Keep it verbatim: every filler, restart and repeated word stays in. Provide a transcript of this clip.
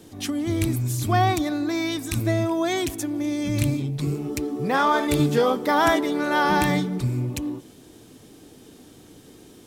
Trees swaying leaves as they wave to me. Now I need your guiding light.